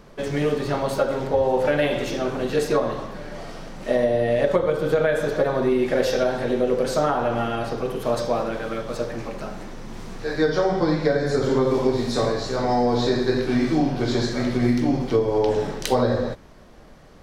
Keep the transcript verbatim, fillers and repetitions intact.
venti minuti siamo stati un po' frenetici in alcune gestioni eh, e poi per tutto il resto speriamo di crescere anche a livello personale, ma soprattutto la squadra, che è la cosa più importante. Senti, facciamo un po' di chiarezza sulla tua posizione, Siamo, si è detto di tutto, si è scritto di tutto, qual è?